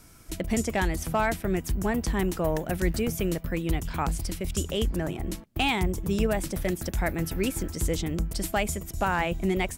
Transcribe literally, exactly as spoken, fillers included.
The Pentagon is far from its one-time goal of reducing the per-unit cost to fifty-eight million dollars, and the U S Defense Department's recent decision to slice its pie in the next